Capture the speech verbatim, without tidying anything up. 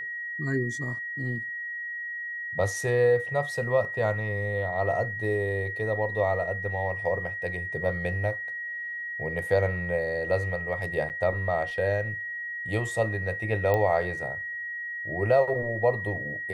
ايوه صح. مم. بس في نفس الوقت يعني على قد كده برضو، على قد ما هو الحوار محتاج اهتمام منك، وان فعلا لازم الواحد يهتم عشان يوصل للنتيجة اللي هو عايزها. ولو برضو